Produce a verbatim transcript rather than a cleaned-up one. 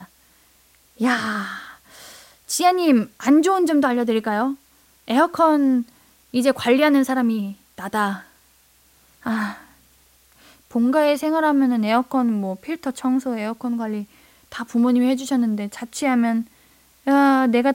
야, 지아님 안 좋은 점도 알려드릴까요? 에어컨 이제 관리하는 사람이 나다. 아, 본가에 생활하면은 에어컨 뭐 필터 청소, 에어컨 관리 다 부모님이 해주셨는데 자취하면 야, 내가